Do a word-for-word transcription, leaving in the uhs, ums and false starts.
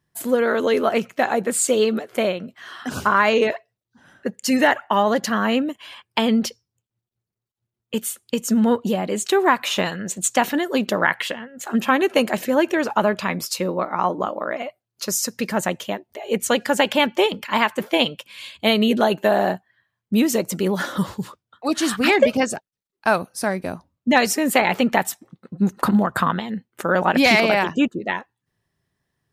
It's literally like the, the same thing. I do that all the time. And it's, it's mo- yeah, it is directions. It's definitely directions. I'm trying to think. I feel like there's other times too where I'll lower it just because I can't, it's like, cause I can't think. I have to think and I need like the music to be low. Which is weird think, because, oh, sorry, go. No, I was going to say, I think that's more common for a lot of yeah, people yeah. that do do that.